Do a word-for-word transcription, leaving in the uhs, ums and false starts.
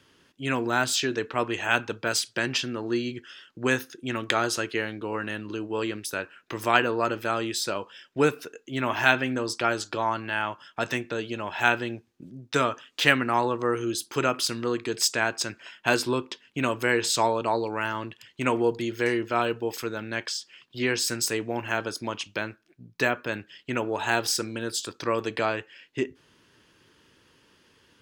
You know, last year they probably had the best bench in the league with, you know, guys like Aaron Gordon and Lou Williams that provide a lot of value. So with, you know, having those guys gone now, I think that, you know, having the Cameron Oliver, who's put up some really good stats and has looked, you know, very solid all around, you know, will be very valuable for them next year since they won't have as much bench depth and, you know, will have some minutes to throw the guy hit